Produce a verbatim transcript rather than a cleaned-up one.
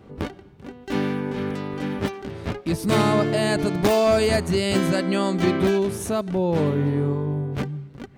И снова этот бой я день за днем веду с собою.